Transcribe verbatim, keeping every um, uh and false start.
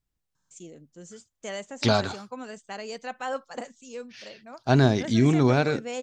Entonces te da esta Claro. sensación como de estar ahí atrapado para siempre, ¿no? Ana, Entonces y un se me hace muy lugar, bello.